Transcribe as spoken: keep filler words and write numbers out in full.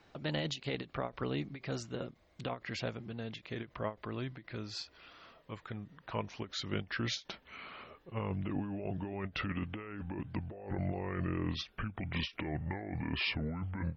been educated properly because the doctors haven't been educated properly because of con- conflicts of interest um, that we won't go into today. But the bottom line is people just don't know this. So we've been